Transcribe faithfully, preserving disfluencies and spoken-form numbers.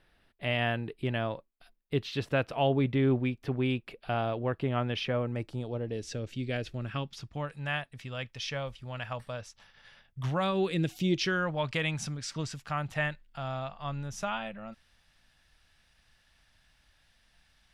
And, you know, it's just, that's all we do week to week, uh, working on the show and making it what it is. So if you guys want to help support in that, if you like the show, if you want to help us grow in the future while getting some exclusive content uh, on the side or on